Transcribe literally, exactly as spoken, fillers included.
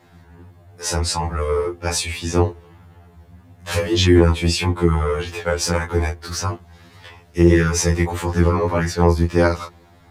ça me semble euh, pas suffisant. Très vite, j'ai eu l'intuition que euh, j'étais pas le seul à connaître tout ça. Et euh, ça a été conforté vraiment par l'expérience du théâtre.